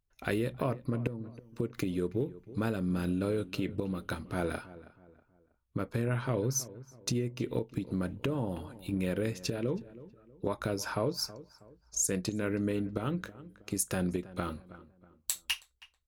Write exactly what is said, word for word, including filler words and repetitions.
aye ot madong pud kiyubo malamal loyo ki boma Kampala. Mapera House tye ki opic madongo ingete calo Workers House, Centenary Main Bank ki Stanbic Bank.